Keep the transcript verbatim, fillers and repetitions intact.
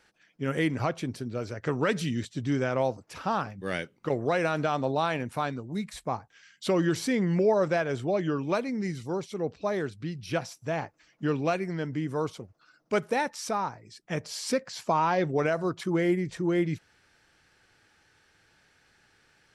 You know, Aiden Hutchinson does that because Reggie used to do that all the time. Right. Go right on down the line and find the weak spot. So you're seeing more of that as well. You're letting these versatile players be just that. You're letting them be versatile. But that size at six five, whatever, two eighty, two eighty,